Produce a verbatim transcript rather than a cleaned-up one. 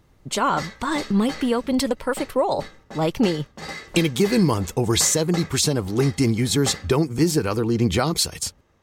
job, but might be open to the perfect role, like me. In a given month, over seventy percent of LinkedIn users don't visit other leading job sites.